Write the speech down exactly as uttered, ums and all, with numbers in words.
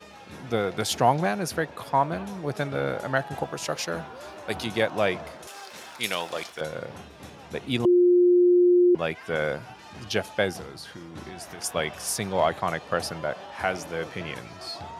the the strongman is very common within the American corporate structure. Like you get like, you know, like the the Elon, like the Jeff Bezos, who is this like single iconic person that has the opinions